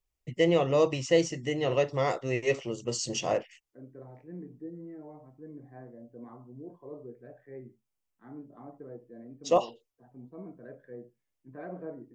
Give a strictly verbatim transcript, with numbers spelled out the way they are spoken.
الدنيا ولا هو بيسايس الدنيا لغاية ما عقده يخلص، بس مش عارف. انت لا هتلم الدنيا ولا هتلم الحاجه، انت مع الجمهور خلاص بقيت لعيب خايف. عامل عملت بقيت يعني، انت ما صح. بقيت تحت مسمى انت لعيب خايف. انت لعيب غبي.